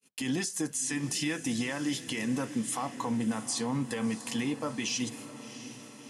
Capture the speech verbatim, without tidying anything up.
Gelistet sind hier die jährlich geänderten Farbkombinationen der mit Kleber beschichteten